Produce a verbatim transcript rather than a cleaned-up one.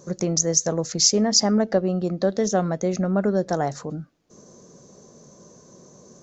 sortints des de l'oficina sembla que vinguin totes del mateix número de telèfon.